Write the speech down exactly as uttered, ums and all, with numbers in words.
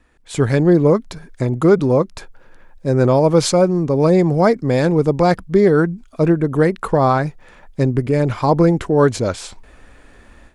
Sir Henry looked, and Good looked, and then all of a sudden the lame white man with a black beard uttered a great cry and began hobbling towards us.